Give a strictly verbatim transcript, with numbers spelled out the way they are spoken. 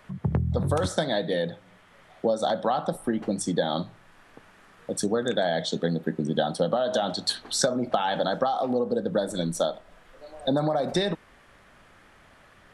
the first thing I did was I brought the frequency down. Let's see, where did I actually bring the frequency down to? I brought it down to seventy-five, and I brought a little bit of the resonance up. And then what I did